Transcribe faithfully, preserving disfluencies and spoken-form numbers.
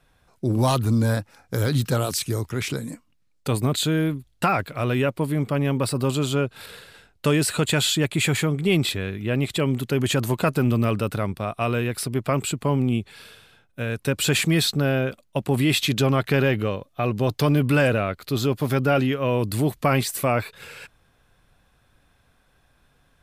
ładne, literackie określenie. To znaczy tak, ale ja powiem, panie ambasadorze, że to jest chociaż jakieś osiągnięcie. Ja nie chciałbym tutaj być adwokatem Donalda Trumpa, ale jak sobie pan przypomni te prześmieszne opowieści Johna Kerry'ego albo Tony Blaira, którzy opowiadali o dwóch państwach